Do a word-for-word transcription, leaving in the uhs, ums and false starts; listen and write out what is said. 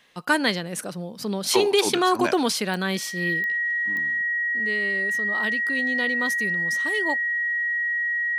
分かんないじゃないですか。その、その死んでしまうことも知らないし、でそのアリクイになりますっていうのも最後